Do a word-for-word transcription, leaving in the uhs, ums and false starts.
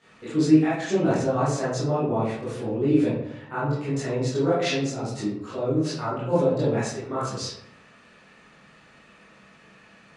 It was the extra letter I sent to my wife before leaving, and contains directions as to clothes and other domestic matters.